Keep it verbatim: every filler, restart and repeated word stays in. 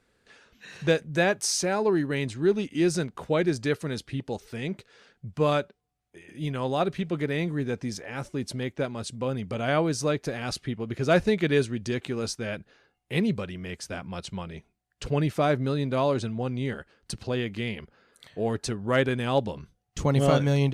that that salary range really isn't quite as different as people think. But, you know, a lot of people get angry that these athletes make that much money. But I always like to ask people, because I think it is ridiculous that anybody makes that much money, twenty-five million dollars in one year to play a game or to write an album. twenty-five well, million